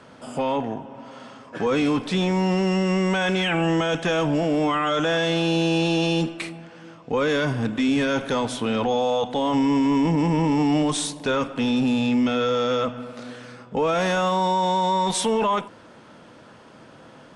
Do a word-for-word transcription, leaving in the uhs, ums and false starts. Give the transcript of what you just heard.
ويتم نعمته عليك ويهديك صراطا مستقيما وينصرك